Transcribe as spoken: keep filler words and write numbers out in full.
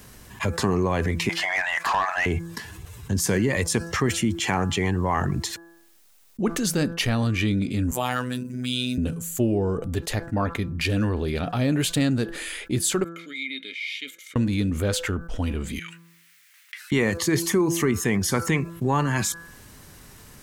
are kind of alive and kicking in the economy. And so, yeah, it's a pretty challenging environment. What does that challenging environment mean for the tech market generally? I understand that it's sort of created a shift from the investor point of view. Yeah, it's, it's two or three things. I think one has